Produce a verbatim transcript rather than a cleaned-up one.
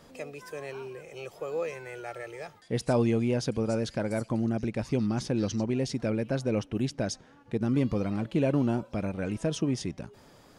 que han visto en el, en el juego y en la realidad. Esta audioguía se podrá descargar como una aplicación más en los móviles y tabletas de los turistas, que también podrán alquilar una para realizar su visita.